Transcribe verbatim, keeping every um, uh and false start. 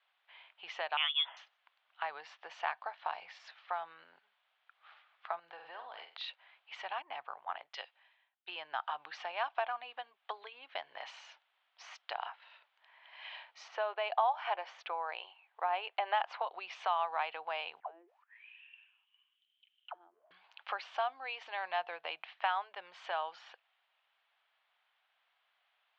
He said I was, I was the sacrifice from, from the village. He said, I never wanted to be in the Abu Sayyaf. I don't even believe in this stuff. So they all had a story, right? And that's what we saw right away. For some reason or another, they'd found themselves